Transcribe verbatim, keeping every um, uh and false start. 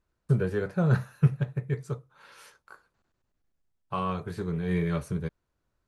근데 제가 태어난 나라에서 아, 그러시군요. 예, 예, 맞습니다.